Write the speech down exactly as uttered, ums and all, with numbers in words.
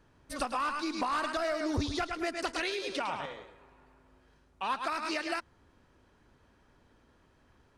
सदा की बारगाह उलूहियत में तकरीम क्या है? आका की अल्लाह